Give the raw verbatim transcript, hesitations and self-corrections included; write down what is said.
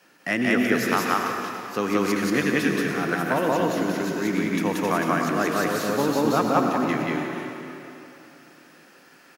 any of this happened. So he was committed to it, and it follows through this really tough time in his life. So I suppose from that point of view,